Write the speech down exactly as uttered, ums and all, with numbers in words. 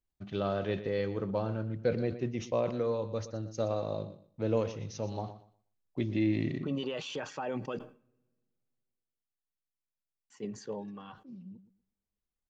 anche la rete urbana mi permette di farlo abbastanza veloce, insomma. Quindi Quindi riesci a fare un po' di... insomma.